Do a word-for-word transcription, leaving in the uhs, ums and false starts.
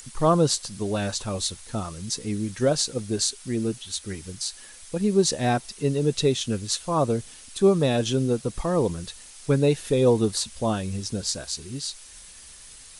promised the last House of Commons a redress of this religious grievance, but he was apt, in imitation of his father, to imagine that the Parliament, when they failed of supplying his necessities,